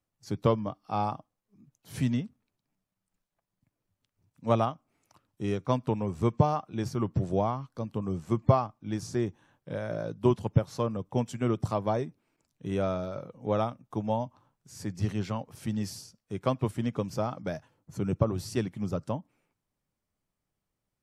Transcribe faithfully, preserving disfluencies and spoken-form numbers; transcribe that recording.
cet homme a fini. Voilà. Et quand on ne veut pas laisser le pouvoir, quand on ne veut pas laisser euh, d'autres personnes continuer le travail, et euh, voilà comment ces dirigeants finissent. Et quand on finit comme ça, ben, ce n'est pas le ciel qui nous attend.